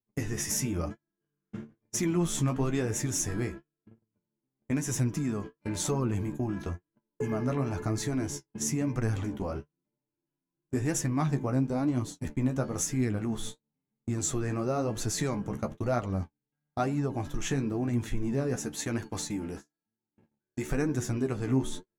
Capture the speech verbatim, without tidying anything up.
es decisiva. Sin luz no podría decir se ve. En ese sentido, el sol es mi culto, y mandarlo en las canciones siempre es ritual. Desde hace más de cuarenta años, Spinetta persigue la luz, y en su denodada obsesión por capturarla, ha ido construyendo una infinidad de acepciones posibles. Diferentes senderos de luz